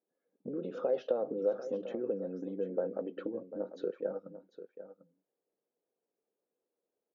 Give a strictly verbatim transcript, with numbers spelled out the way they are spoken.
Nur die Freistaaten Sachsen und Thüringen blieben beim Abitur nach zwölf Jahren.